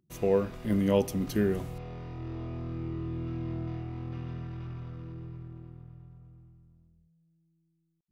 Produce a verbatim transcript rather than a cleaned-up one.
for in the Alta material.